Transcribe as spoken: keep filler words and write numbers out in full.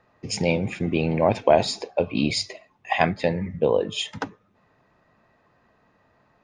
Its name from being north-west of East Hampton Village.